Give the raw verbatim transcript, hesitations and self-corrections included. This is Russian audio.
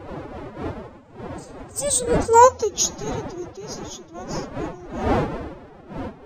Снежный Атланта четыре две тысячи двадцать первый год.